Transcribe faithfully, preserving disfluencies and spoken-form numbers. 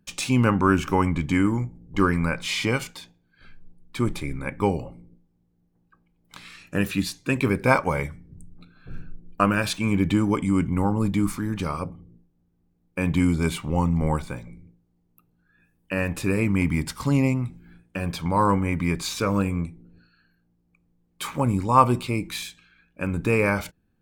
team member is going to do during that shift to attain that goal. And if you think of it that way, I'm asking you to do what you would normally do for your job and do this one more thing. And today maybe it's cleaning, and tomorrow maybe it's selling twenty lava cakes, and the day after